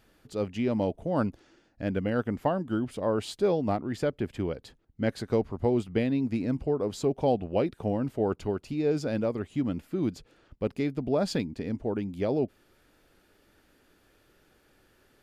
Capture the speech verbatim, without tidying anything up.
of G M O corn, and American farm groups are still not receptive to it. Mexico proposed banning the import of so-called white corn for tortillas and other human foods, but gave the blessing to importing yellow corn.